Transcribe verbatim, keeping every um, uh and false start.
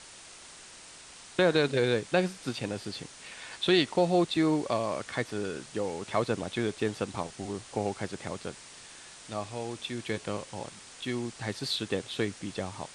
对对对对，那个是之前的事情，所以过后就呃开始有调整嘛，就是健身跑步过后开始调整，然后就觉得哦，就还是十点睡比较好。